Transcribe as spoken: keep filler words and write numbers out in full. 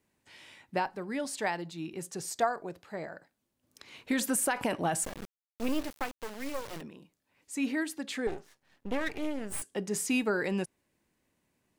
that the real strategy is to start with prayer. Here's the second lesson. We need to fight the real enemy. See, here's the truth. There is a deceiver in the